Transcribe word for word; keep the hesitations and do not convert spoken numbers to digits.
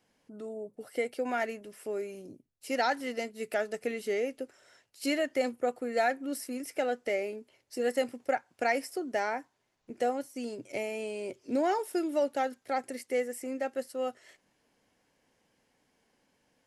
do porquê que o marido foi tirado de dentro de casa daquele jeito, tira tempo para cuidar dos filhos que ela tem, tira tempo para estudar. Então, assim, é, não é um filme voltado para a tristeza, assim, da pessoa